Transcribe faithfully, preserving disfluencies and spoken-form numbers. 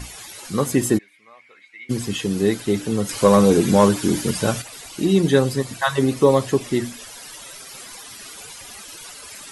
Nasıl hissediyorsun? Ne yapıyorsun? İşte iyi misin şimdi? Keyfin nasıl falan öyle muhabbet ediyorsun sen. İyiyim canım. Senin seninle birlikte olmak çok keyifli.